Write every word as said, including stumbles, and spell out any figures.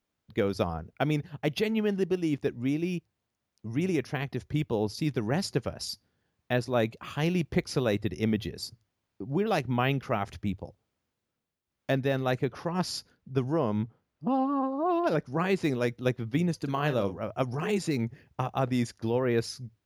goes on. I mean, I genuinely believe that really, really attractive people see the rest of us as like highly pixelated images. We're like Minecraft people. And then like across the room, ah, like rising, like like Venus de Milo, uh, uh, rising uh, are these glorious